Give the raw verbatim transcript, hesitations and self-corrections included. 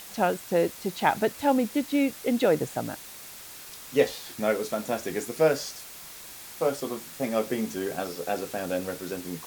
chance to, to chat. But tell me, did you enjoy the summit? Yes, no, it was fantastic. It's the first first sort of thing I've been to as as a founder and representing